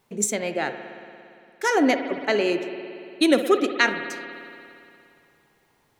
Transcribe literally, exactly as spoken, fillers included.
di Sénégal kala neɗɗo ɓaleejo ina foti arde